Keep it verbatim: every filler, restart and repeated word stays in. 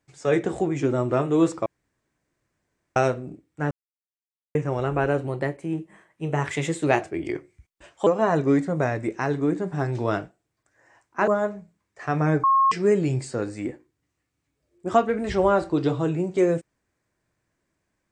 سایت خوبی شدم، دارم درست کار. احتمالا بعد از مدتی این بخشش صورت بگیره. خب الگوریتم بعدی، الگوریتم پنگوئن. الگوریتم تمرکز روی لینک سازیه. میخواد ببینه شما از کجاها لینک گرفت